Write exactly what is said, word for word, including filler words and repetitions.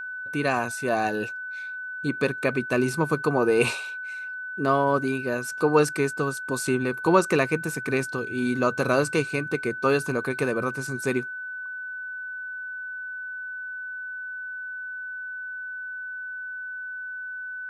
tira hacia el hipercapitalismo fue como de, no digas, ¿cómo es que esto es posible? ¿Cómo es que la gente se cree esto? Y lo aterrador es que hay gente que todavía se lo cree que de verdad es en serio.